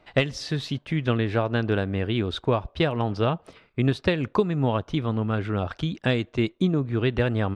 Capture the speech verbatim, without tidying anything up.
Elle se situe dans les jardins de la mairie au square Pierre Lanza. Une stèle commémorative en hommage au harki a été inaugurée dernièrement.